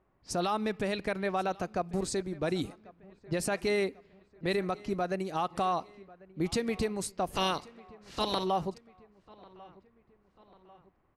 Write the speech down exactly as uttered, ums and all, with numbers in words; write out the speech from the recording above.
सलाम में पहल करने वाला तकब्बुर से भी बरी है। जैसा कि मेरे मक्की मदनी आका मीठे मीठे मुस्तफ़ा सल्लल्लाहु